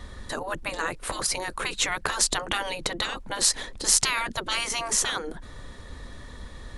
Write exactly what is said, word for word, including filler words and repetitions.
It would be like forcing a creature accustomed only to darkness to stare at the blazing sun.